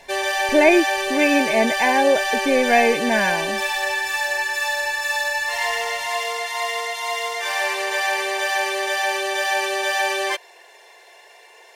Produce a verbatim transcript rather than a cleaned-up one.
Place green in L zero now.